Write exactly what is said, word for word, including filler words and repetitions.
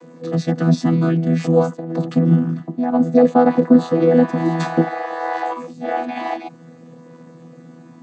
C'est un symbole de joie pour tout le monde. يرمز للفرح لكل شيء ولا تهمه.